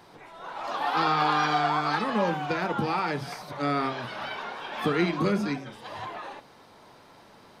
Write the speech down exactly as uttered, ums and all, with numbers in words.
Uh, I don't know if that applies uh, for eating pussy.